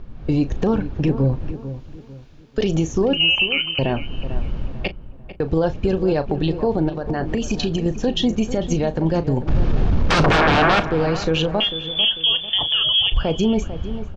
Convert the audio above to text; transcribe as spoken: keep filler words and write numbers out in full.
Виктор Гюго. Предисловие была впервые опубликована в тысяча девятьсот шестьдесят девятом году. Была еще жива. Необходимость